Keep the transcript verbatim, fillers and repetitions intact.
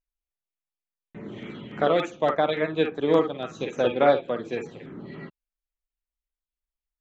Короче, по Караганде тревога, нас всех собирают полицейских.